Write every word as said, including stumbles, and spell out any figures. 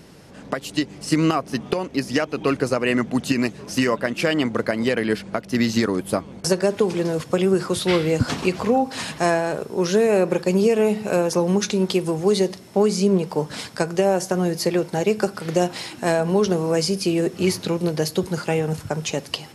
Почти семнадцать тонн изъято только за время путины. С ее окончанием браконьеры лишь активизируются. Заготовленную в полевых условиях икру э, уже браконьеры, э, злоумышленники вывозят по зимнику, когда становится лед на реках, когда э, можно вывозить ее из труднодоступных районов Камчатки.